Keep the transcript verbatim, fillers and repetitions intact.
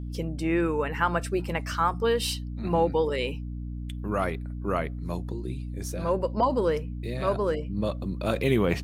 can do and how much we can accomplish mm. mobily. Right, right. Mobily? Is that? Mob- mobily. Yeah. Mobily. Mo- uh, anyways.